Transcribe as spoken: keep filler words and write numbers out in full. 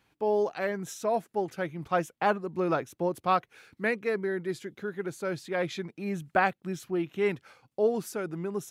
netball and softball taking place out at the Blue Lake Sports Park. Mount Gambier District Cricket Association is back this weekend. Also, the Miller